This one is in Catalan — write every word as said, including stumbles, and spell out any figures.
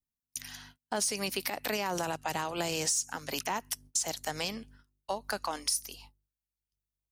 El significat real de la paraula és "en veritat", "certament" o "que consti".